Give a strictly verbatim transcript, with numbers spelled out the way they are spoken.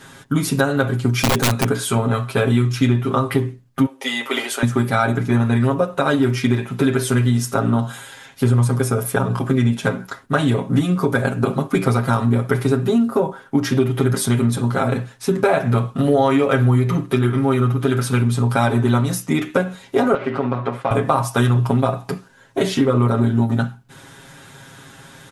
Lui si danna perché uccide tante persone, ok? Uccide tu- anche tutti quelli che sono i suoi cari perché deve andare in una battaglia e uccidere tutte le persone che gli stanno, che sono sempre state a fianco. Quindi dice, ma io vinco, perdo, ma qui cosa cambia? Perché se vinco uccido tutte le persone che mi sono care, se perdo muoio e muoio tutte le- muoiono tutte le persone che mi sono care della mia stirpe e allora che combatto a fare? Basta, io non combatto. E Shiva allora lo illumina.